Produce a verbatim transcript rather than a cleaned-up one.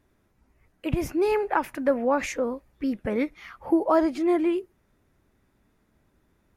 It is named after the Washoe people who originally